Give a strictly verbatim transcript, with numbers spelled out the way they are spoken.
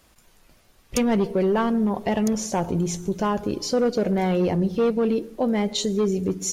Prima di quell'anno erano stati disputati solo tornei amichevoli o match di esibizione.